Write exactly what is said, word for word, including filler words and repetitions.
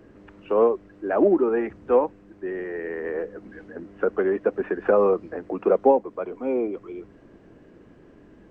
Yo laburo de esto, de, de ser periodista especializado en, en cultura pop, en varios medios, medios